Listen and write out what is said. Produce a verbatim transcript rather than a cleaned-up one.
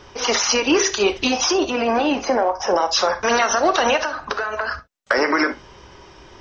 Все риски идти или не идти на вакцинацию. Меня зовут Анета Бганда. Они были